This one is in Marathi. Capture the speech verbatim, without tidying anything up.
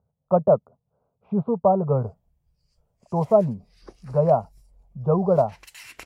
कटक, शिशुपालगढ़, तोसाली, गया, जौगड़ा,